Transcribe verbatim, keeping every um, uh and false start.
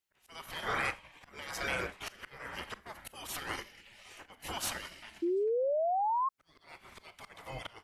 for the family of Nazanin. Pull through. Pull through. Point of order.